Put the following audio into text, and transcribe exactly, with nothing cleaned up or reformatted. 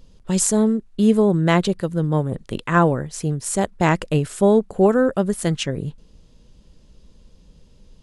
By some evil magic of the moment, the hour seemed set back a full quarter of a century.